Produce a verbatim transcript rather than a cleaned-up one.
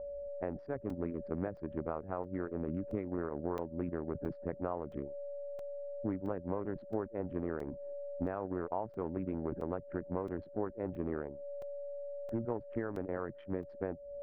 And secondly, it's a message about how here in the U K we're a world leader with this technology. We've led motorsport engineering, now we're also leading with electric motorsport engineering. Google's chairman Eric Schmidt spent